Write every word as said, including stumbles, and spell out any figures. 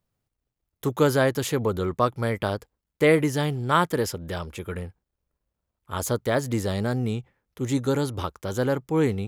तुका जाय तशे बदलपाक मेळटात ते डिझायन नात रे सध्या आमचेकडेन. आसा त्याच डिझायनांनी तुजी गरज भागता जाल्यार पळय न्ही.